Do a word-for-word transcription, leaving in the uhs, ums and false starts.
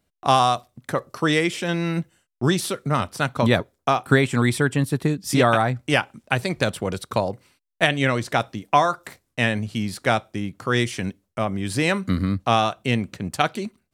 uh, c- Creation Research. No, it's not called. Yeah, uh, Creation Research Institute, C R I. Yeah, yeah, I think that's what it's called. And, you know, he's got the Ark, and he's got the Creation uh, Museum mm-hmm. uh, in Kentucky.